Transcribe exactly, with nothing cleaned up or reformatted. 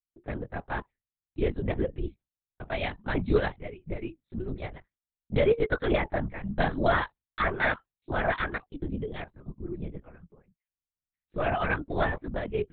bukan betapa dia sudah lebih apa ya maju lah dari dari sebelumnya. Nah, dari situ kelihatan kan bahwa anak suara anak itu didengar sama gurunya dan orang tuanya. Suara orang tua sebagai